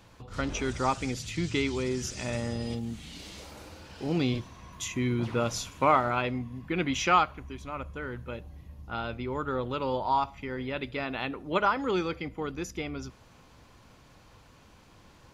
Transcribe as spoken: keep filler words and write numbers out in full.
Cruncher dropping his two gateways and only two thus far. I'm going to be shocked if there's not a third, but uh, the order a little off here yet again. And what I'm really looking for this game is